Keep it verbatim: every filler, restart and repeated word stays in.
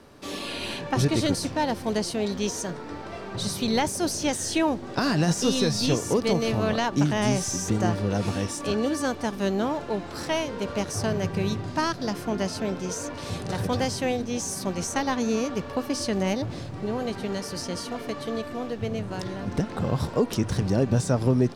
Parce je que t'écoute. Je ne suis pas la Fondation Ildis. Je suis l'association. Ah, l'association Bénévolat Brest. Bénévolat Brest. Et nous intervenons auprès des personnes accueillies par la Fondation Ildis. La Fondation Ildis sont des salariés, des professionnels. Nous, on est une association faite uniquement de bénévoles. D'accord, ok, très bien. Et ben, ça remet